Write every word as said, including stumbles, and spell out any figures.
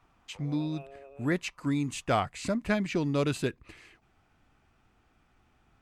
smooth, rich green stalks. Sometimes you'll notice that